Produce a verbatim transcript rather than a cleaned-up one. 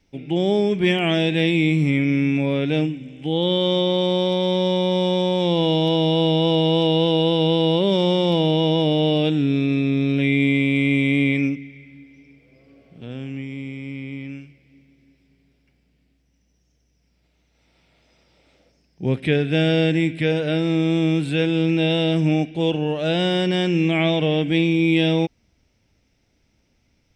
المغضوب عليهم ولا الضالين آمين. وكذلك أنزلناه قرآنا عربيا